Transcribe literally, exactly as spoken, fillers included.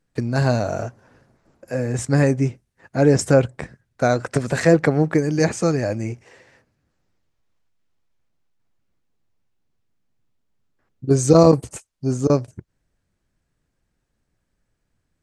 انها آه، اسمها ايه دي؟ اريا ستارك. تع- كنت متخيل كان ممكن ايه اللي يحصل يعني. بالظبط بالظبط.